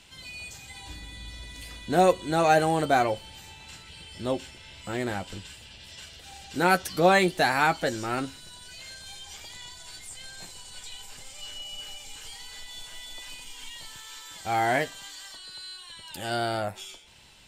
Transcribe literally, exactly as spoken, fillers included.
Nope, no, I don't want to battle. Nope, not gonna happen. Not going to happen, man. Alright. Uh,